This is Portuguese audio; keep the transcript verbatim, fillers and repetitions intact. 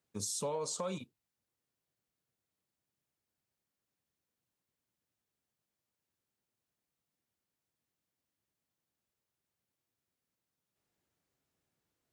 Só, só ir.